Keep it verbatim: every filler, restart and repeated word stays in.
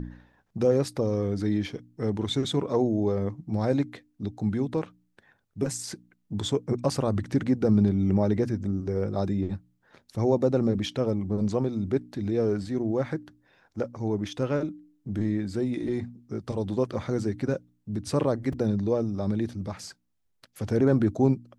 ده يا اسطى زي ش- بروسيسور او معالج للكمبيوتر، بس بص- اسرع بكتير جدا من المعالجات ال- العاديه. فهو بدل ما بيشتغل بنظام البت اللي هي زيرو واحد، لا هو بيشتغل بزي ايه، ترددات او حاجه زي كده، بتسرع جدا اللي هو عمليه البحث. فتقريبا بيكون